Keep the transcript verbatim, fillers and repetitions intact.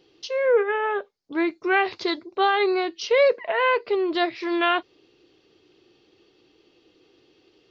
Shearer regretted buying a cheap air conditioner.